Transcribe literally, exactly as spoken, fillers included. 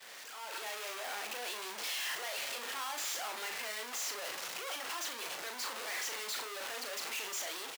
Oh, yeah, yeah, yeah, I get what you mean. Like, in the past, um, my parents would, you know, in the past when you're in primary school, like secondary school, your parents would always push you to study.